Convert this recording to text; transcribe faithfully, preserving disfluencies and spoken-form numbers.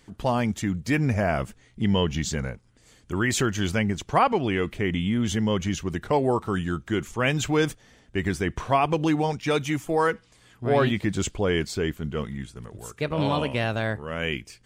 replying to didn't have emojis in it. The researchers think it's probably okay to use emojis with a coworker you're good friends with because they probably won't judge you for it. Right. Or you could just play it safe and don't use them at work. Skip them oh, all together. Right.